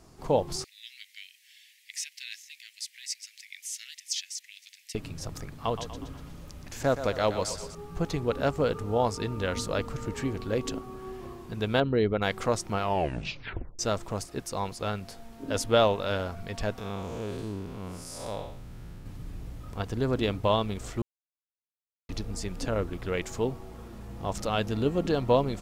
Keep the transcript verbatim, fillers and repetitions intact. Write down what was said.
corpse. Except that I think I was placing something inside its chest rather than taking something out. It felt like I was putting whatever it was in there so I could retrieve it later. And the memory when I crossed my arms, itself crossed its arms, and as well uh, it had... Uh, I delivered the embalming fluid. He didn't seem terribly grateful. After I delivered the embalming